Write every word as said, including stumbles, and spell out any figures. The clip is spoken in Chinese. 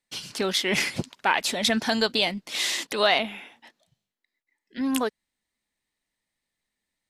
就是把全身喷个遍。对，嗯，我